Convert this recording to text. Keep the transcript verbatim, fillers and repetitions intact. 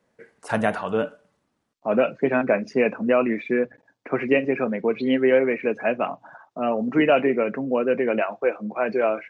参加讨论。好的，非常感谢滕彪律师抽时间接受美国之音 V O A 卫视的采访。呃，我们注意到这个中国的这个两会很快就要